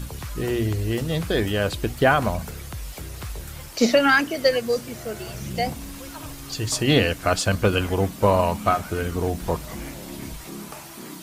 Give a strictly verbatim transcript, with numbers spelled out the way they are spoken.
E niente, vi aspettiamo. Ci sono anche delle voci soliste. Sì, sì, e fa sempre del gruppo, parte del gruppo.